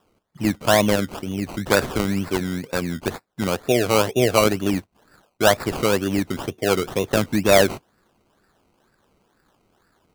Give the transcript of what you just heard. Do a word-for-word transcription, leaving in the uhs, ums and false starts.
leave comments and leave suggestions and, and just, you know, full wholeheartedly watch the show every week and support it. So thank you guys.